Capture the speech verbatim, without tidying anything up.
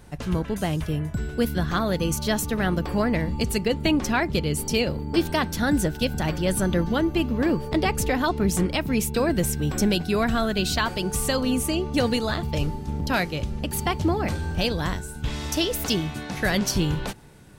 Mobile banking. With the holidays just around the corner, it's a good thing Target is too. We've got tons of gift ideas under one big roof and extra helpers in every store this week to make your holiday shopping so easy you'll be laughing. Target. Expect more. Pay less. Tasty. Crunchy.